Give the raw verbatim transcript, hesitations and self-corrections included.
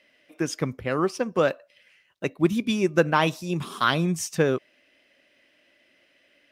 this comparison, but like, would he be the Nyheim Hines to